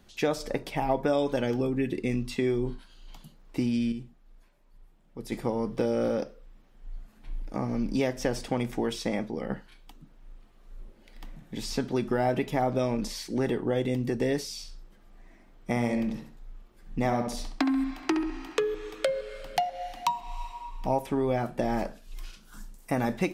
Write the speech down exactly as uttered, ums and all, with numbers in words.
just a cowbell that I loaded into the, what's it called, the um, E X S twenty-four sampler. I just simply grabbed a cowbell and slid it right into this, and now it's all throughout that. And I picked